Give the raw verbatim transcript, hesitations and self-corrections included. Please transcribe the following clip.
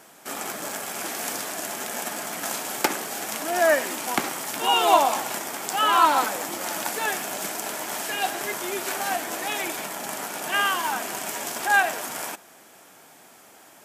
Three, four, five, six, seven, Ricky, use your legs, eight, nine, ten.